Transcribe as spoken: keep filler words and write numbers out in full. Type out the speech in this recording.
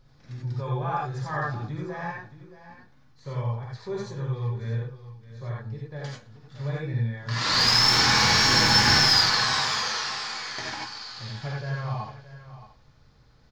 you can go up. It's hard to do that. So I twist it a little bit so I can get that blade in there and cut that off.